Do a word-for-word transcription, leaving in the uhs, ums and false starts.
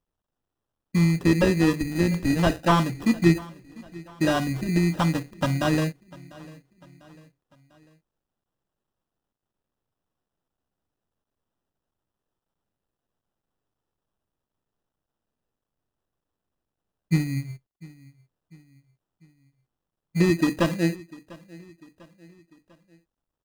Ừ, thì bây giờ mình lên kế hoạch ca một chút đi, là mình sẽ đi thăm được tầm đây đây. Ừ. Đi cái tầng ấy.